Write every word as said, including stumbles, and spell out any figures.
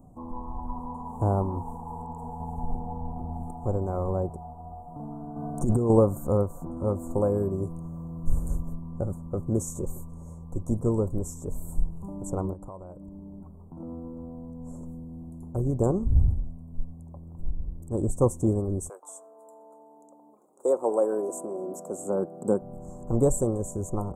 um, I don't know, like, giggle of, of, of hilarity, of, of mischief, the giggle of mischief, that's what I'm going to call that. Are you done? No, you're still stealing research. They have hilarious names, because they're, they're, I'm guessing this is not